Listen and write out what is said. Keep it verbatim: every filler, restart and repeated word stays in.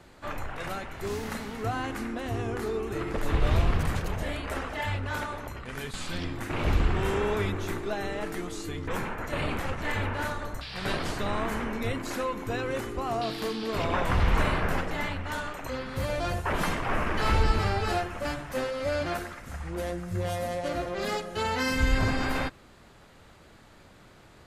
And I go right merrily along. Jingle-jangle. And they sing, oh, ain't you glad you're single? Jingle-jangle. And that song ain't so very far from wrong. Jingle-jangle.